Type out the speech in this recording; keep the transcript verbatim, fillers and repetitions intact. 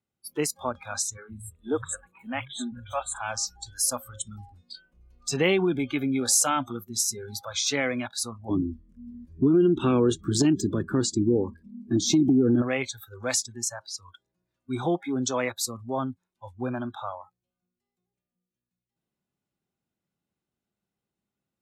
This podcast series looks at the connection the Trust has to the suffrage movement. Today we'll be giving you a sample of this series by sharing episode one. Women in Power is presented by Kirsty Wark, and she'll be your narrator for the rest of this episode. We hope you enjoy episode one of Women in Power.